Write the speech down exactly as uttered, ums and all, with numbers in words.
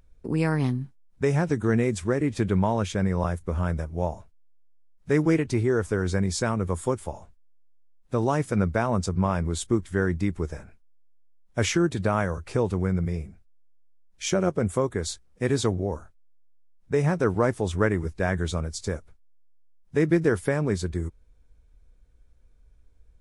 We are in. They have the grenades ready to demolish any life behind that wall. They waited to hear if there is any sound of a footfall. The life and the balance of mind was spooked very deep within. Assured to die or kill to win the mean. Shut up and focus, it is a war. They had their rifles ready with daggers on its tip. They bid their families adieu.